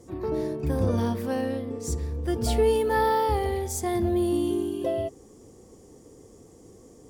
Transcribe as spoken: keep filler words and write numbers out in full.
The lovers, the dreamers, and me.